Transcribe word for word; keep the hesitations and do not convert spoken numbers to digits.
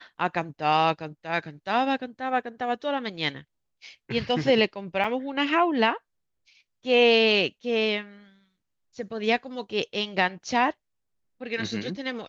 a cantar, a cantar, cantaba, cantaba, cantaba toda la mañana. Y entonces le compramos una jaula que, que mm, se podía como que enganchar, porque nosotros Ujú. tenemos